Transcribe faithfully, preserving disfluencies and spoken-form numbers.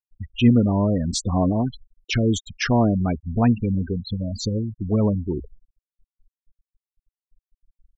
If Gemini and Starlight chose to try and make blank immigrants of ourselves, well and good.